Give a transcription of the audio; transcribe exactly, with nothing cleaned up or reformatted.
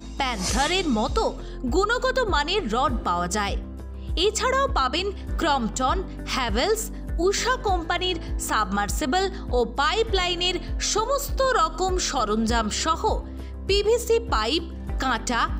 প্যান্থারের মতো গুণগত মানের রড পাওয়া যায়। এছাড়াও পাবেন ক্রম্পটন, হ্যাভেলস, উষা কোম্পানির সাবমার্সিবল ও পাইপলাইনের সমস্ত রকম সরঞ্জাম সহ পিভিসি পাইপ, কাঁটা,